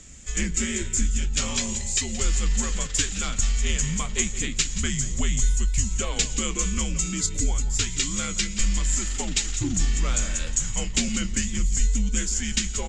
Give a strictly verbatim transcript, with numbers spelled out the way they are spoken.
And dead to your dog. So as I grab my Tech nine and my A K, made way for Q-Dog, better known as Quante, lounging in my six four two ride. I'm booming B M C through that city called